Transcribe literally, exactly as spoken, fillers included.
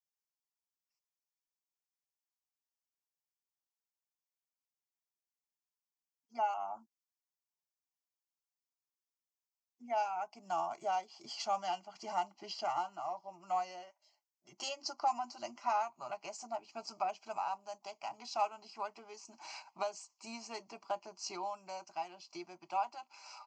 Ja. Ja, genau. Ja, ich ich schaue mir einfach die Handbücher an, auch um neue Ideen zu kommen zu den Karten. Oder gestern habe ich mir zum Beispiel am Abend ein Deck angeschaut und ich wollte wissen, was diese Interpretation der drei der Stäbe bedeutet.